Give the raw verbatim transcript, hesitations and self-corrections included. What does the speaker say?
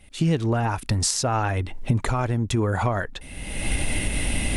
She had laughed and sighed and caught him to her heart.